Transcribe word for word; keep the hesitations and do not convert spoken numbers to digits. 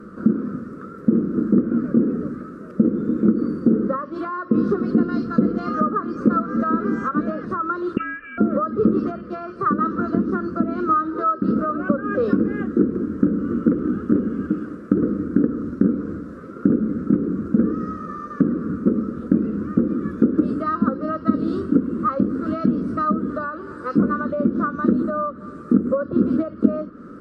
Jazeera বিশ্ববিদ্যালয় কলেজের রোভারি scout দল আমাদের সম্মানিত অতিথিদেরকে সালাম প্রদর্শন করে মঞ্চ অতিক্রম করছে। পিতা হযরত আলী হাই স্কুলের স্কাউট দল এখন আমাদের সম্মানিত অতিথিদেরকে